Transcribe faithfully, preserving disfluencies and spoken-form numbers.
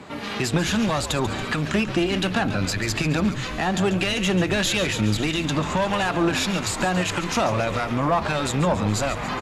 His mission was to complete the independence of his kingdom and to engage in negotiations leading to the formal abolition of Spanish control over Morocco's northern zone.